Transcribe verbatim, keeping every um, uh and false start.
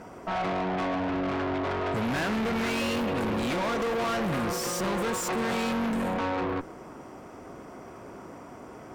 Remember me when you're the one who's silver screened.